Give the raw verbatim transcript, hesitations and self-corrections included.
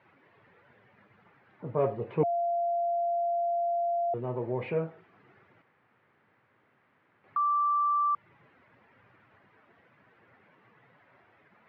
Above the tool, another washer.